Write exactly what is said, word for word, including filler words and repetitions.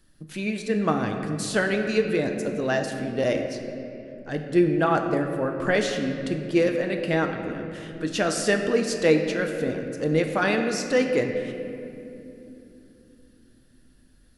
confused in mind concerning the events of the last few days. I do not therefore press you to give an account of them, but shall simply state your offense, and if I am mistaken,